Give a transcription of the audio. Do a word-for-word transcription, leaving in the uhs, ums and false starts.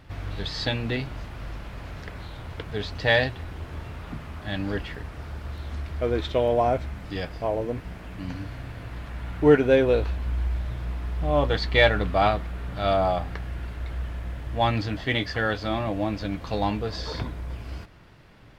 There's Cindy. There's Ted and Richard. Are they still alive? Yes. All of them? Mm-hmm. Where do they live? Oh, they're scattered about. Uh, one's in Phoenix, Arizona. One's in Columbus.